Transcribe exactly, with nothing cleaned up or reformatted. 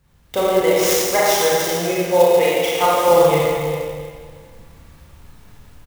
Dominus Restaurant in Newport Beach, California.